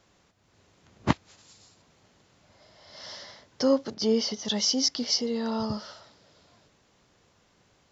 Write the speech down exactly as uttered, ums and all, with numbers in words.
топ десять российских сериалов